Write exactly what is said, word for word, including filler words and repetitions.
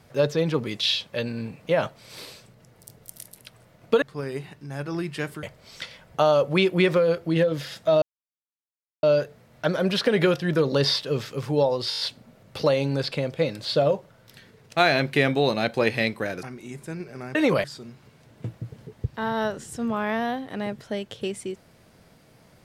that's Angel Beach, and yeah. But play Natalie Jeffrey. Uh, we we have a we have. Uh, uh, I'm I'm just gonna go through the list of, of who all is playing this campaign. So, hi, I'm Campbell, and I play Hank Radisson. I'm Ethan, and I anyway. Play Uh, Samara, and I play Casey.